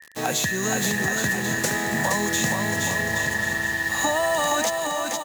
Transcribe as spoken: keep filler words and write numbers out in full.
А человек молчит.